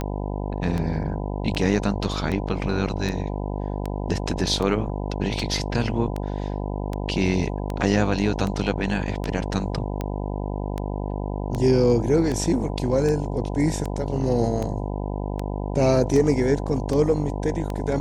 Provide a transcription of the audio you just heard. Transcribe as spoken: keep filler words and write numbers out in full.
eh, y que haya tanto hype alrededor de, de este tesoro, ¿tú crees que existe algo que haya valido tanto la pena esperar tanto? Yo creo que sí, porque igual el One Piece está como... Está, tiene que ver con todos los misterios que te han